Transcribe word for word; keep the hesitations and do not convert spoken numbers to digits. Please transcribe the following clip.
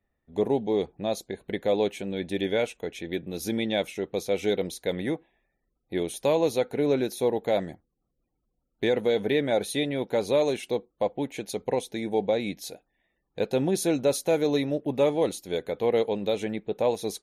грубую, наспех приколоченную деревяшку, очевидно, заменявшую пассажирам скамью, и устало закрыла лицо руками. Первое время Арсению казалось, что попутчица просто его боится. Эта мысль доставила ему удовольствие, которое он даже не пытался